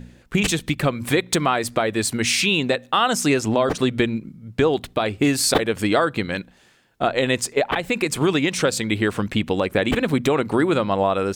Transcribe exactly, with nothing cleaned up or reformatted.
He's just become victimized by this machine that honestly has largely been built by his side of the argument. Uh, and it's I think it's really interesting to hear from people like that, even if we don't agree with them on a lot of this.